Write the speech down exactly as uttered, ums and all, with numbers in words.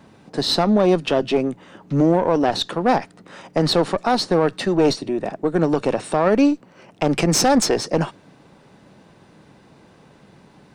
to some way of judging more or less correct. And so for us, there are two ways to do that. We're going to look at authority and consensus, and